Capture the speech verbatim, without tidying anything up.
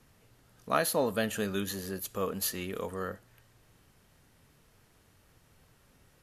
Lysol eventually loses its potency over